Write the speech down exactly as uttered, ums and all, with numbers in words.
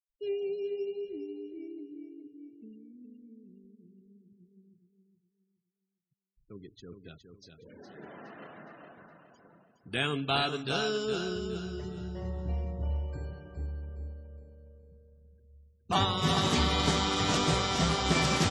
Don't get choked up. Down by the dove,